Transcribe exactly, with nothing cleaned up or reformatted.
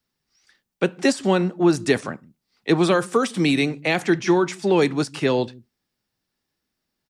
But this one was different. It was our first meeting after George Floyd was killed